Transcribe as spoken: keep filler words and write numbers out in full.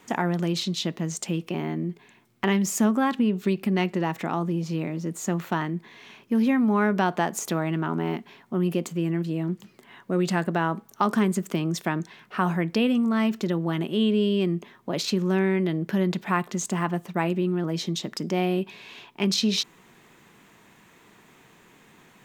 our relationship has taken. And I'm so glad we've reconnected after all these years. It's so fun. You'll hear more about that story in a moment when we get to the interview, where we talk about all kinds of things, from how her dating life did a one eighty and what she learned and put into practice to have a thriving relationship today. And she